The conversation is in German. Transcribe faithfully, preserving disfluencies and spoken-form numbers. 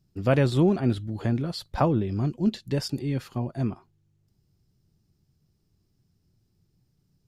war der Sohn eines Buchhändlers, Paul Lehmann, und dessen Ehefrau Emma.